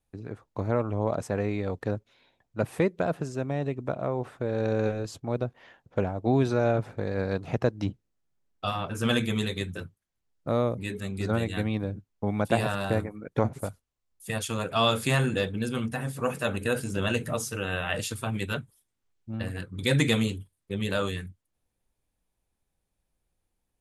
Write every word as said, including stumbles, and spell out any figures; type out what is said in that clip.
في القاهرة اللي هو أثرية وكده. لفيت بقى في الزمالك بقى، وفي اسمه إيه ده، في العجوزة، في الحتت دي. اه الزمالك جميلة جدا اه، جدا جدا الزمالك يعني. جميلة والمتاحف فيها فيها جم- تحفة. فيها شغل، اه فيها ال... بالنسبة للمتاحف، رحت قبل كده في الزمالك قصر آه، عائشة فهمي ده. مم. آه بجد جميل، جميل قوي يعني.